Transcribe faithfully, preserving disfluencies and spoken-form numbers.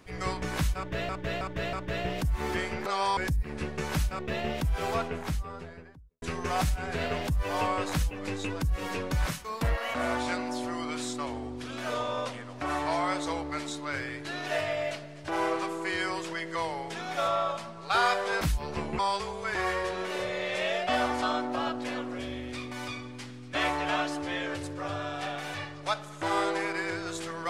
Through the snow in a car's open sleigh. O'er the fields we go, laughing all the, all the way. Bells on bobtail ring, making our spirits bright. What fun it is to ride.